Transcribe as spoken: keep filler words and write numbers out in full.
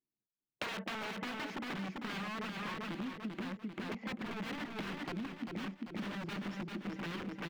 Para conocer las características y aprender las características de los datos estatísticos.